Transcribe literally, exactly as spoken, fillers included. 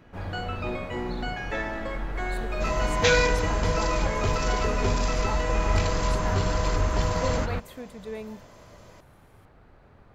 All the way through to doing